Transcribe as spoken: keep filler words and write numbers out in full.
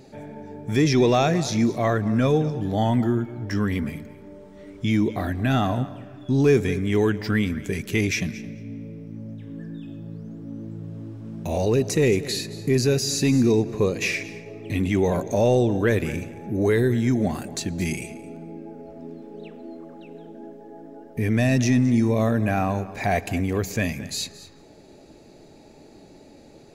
Visualize you are no longer dreaming. You are now living your dream vacation. All it takes is a single push, and you are already where you want to be. Imagine you are now packing your things.